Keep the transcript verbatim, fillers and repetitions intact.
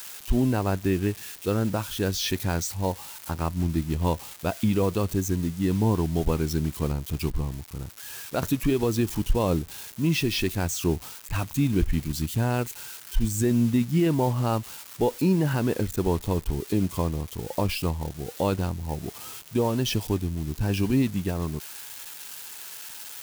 تو اون نود دقیقه دارن بخشی از شکست‌ها، عقب موندگی‌ها و ایرادات زندگی ما رو مبارزه میکنن تا جبران میکنن. وقتی توی بازی فوتبال میشه شکست رو تبدیل به پیروزی کرد، تو زندگی ما هم با این همه ارتباطات و امکانات و آشناها و آدم‌ها و دانش خودمون و تجربه دیگران رو